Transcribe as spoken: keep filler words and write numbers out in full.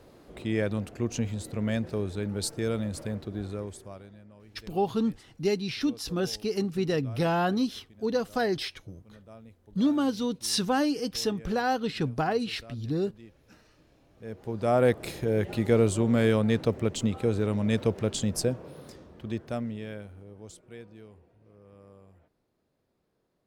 ki je eden od ključnih instrumentov za investiranje in s tem tudi za ustvarjanje novih Gesprochen, der die Schutzmaske entweder gar nicht oder falsch trug. Nur mal so zwei exemplarische Beispiele. Poudarek, ki ga razumejo neto plačniki oziroma neto plačnice, tudi tam je v ospredju